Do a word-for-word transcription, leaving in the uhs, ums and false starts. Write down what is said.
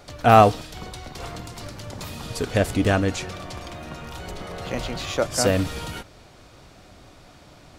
Ow. Took hefty damage. Changing to shotgun. Same.